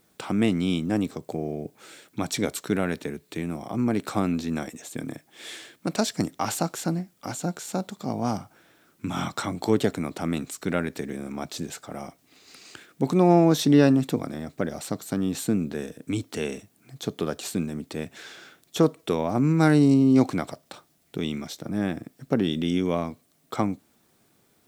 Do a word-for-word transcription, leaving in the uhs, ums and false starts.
ために何かこう街が作られてるっていうのはあんまり感じないですよね。まあ、確かに浅草ね浅草とかはまあ観光客のために作られてるような街ですから、僕の知り合いの人がねやっぱり浅草に住んでみてちょっとだけ住んでみてちょっとあんまり良くなかったと言いましたね。やっぱり理由は観